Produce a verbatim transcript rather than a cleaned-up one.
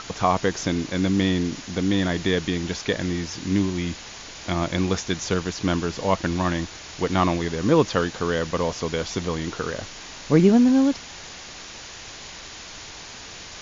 topics, and, and the main the main idea being just getting these newly uh, enlisted service members off and running with not only their military career but also their civilian career. Were you in the military?